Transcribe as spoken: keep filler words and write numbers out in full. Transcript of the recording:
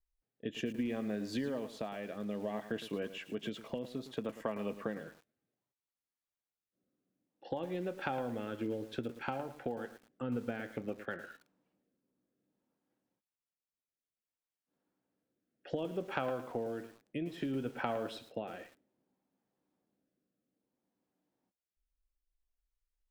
It should be on the zero side on the rocker switch, which is closest to the front of the printer. Plug in the power module to the power port on the back of the printer. Plug the power cord into the power supply.